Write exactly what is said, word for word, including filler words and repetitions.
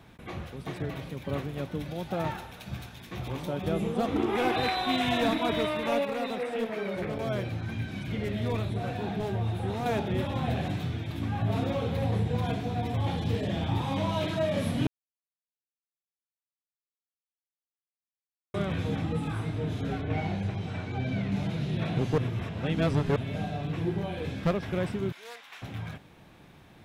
После сегодняшнего поражения от Элмонта просто обязан запрыгать очки. Аматиус Виноградов всем закрывает. Киллер такой гол он забивает. И... На имя Хороший, красивый гол.